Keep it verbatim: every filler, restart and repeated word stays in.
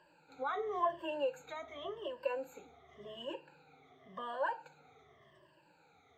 One more thing, extra thing you can see. Leaf, bird,